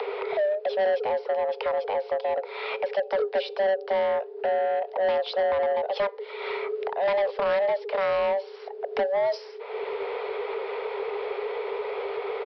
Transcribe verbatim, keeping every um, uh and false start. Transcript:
Ich will nicht essen gehen, ich kann nicht essen gehen. Es gibt doch bestimmte äh, Menschen in meinem Leben. Ich habe meinen Freundeskreis bewusst